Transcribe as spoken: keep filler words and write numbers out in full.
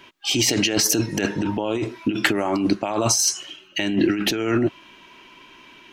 He suggested that the boy look around the palace and return.